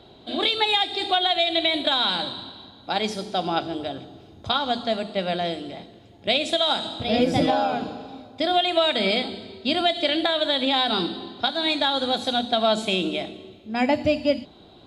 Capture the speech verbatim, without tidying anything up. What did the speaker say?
உரிமையாக்கி கொள்ள வேண்டும் என்றால் பரிசுத்தமாகுங்கள், பாவத்தை விட்டு விலகுங்க. Praise the Lord, praise the Lord. திருவெளிப்பாடு இருபத்தி இரண்டாவது அதிகாரம் பதினைந்தாவது வசனத்தை வாசிங்க. நடத்தை